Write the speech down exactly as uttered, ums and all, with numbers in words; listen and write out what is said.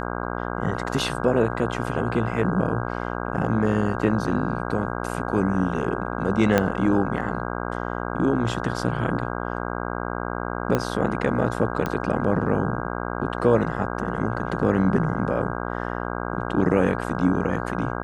يعني تكتشف بركة، تشوف الأماكن الحلوة، أو يا عم تنزل تقعد في كل مدينة يوم، يا عم يوم مش هتخسر حاجة. بس وبعد كده بقى تفكر تطلع برا و... وتقارن، حتى يعني ممكن تقارن بينهم بقى وتقول رأيك في دي ورأيك في دي.